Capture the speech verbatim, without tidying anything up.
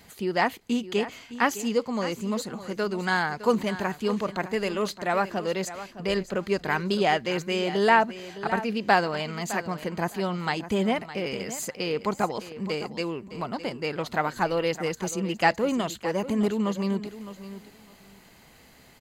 ciudad y que ha sido, como decimos, el objeto de una concentración por parte de los trabajadores del propio tranvía. Desde el Lab ha participado en esa concentración Maite Eder, es eh, portavoz de, de, bueno, de, de los trabajadores de este sindicato y nos puede atender unos minutos.